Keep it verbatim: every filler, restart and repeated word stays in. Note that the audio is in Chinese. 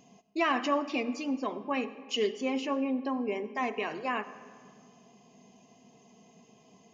亚洲田径总会只接受运动员代表亚